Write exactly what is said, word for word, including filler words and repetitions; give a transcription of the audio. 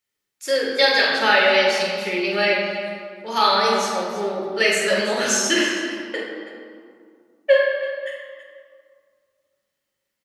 这要讲出来有点心虚，因为我好像一直重复类似的模式。